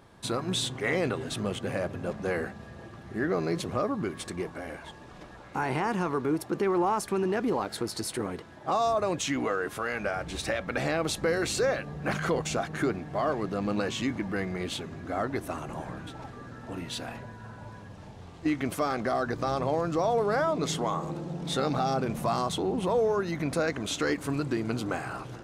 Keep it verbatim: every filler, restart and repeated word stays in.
Something scandalous must have happened up there. You're gonna need some hover boots to get past. I had hover boots, but they were lost when the Nebulox was destroyed. Oh, don't you worry, friend. I just happen to have a spare set. Now, of course, I couldn't part with them unless you could bring me some Gargathon horns. What do you say? You can find Gargathon horns all around the swamp. Some hide in fossils, or you can take them straight from the demon's mouth.